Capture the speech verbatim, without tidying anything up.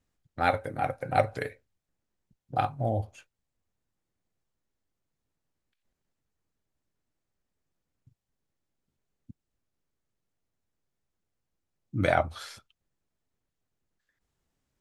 Marte, Marte, Marte. Vamos. Veamos.